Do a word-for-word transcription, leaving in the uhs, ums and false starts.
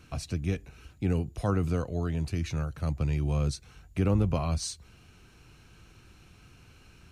us to get, you know, part of their orientation in our company was get on the bus,